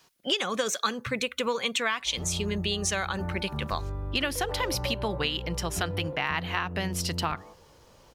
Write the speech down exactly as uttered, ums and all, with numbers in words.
you know, those unpredictable interactions. Human beings are unpredictable. You know, sometimes people wait until something bad happens to talk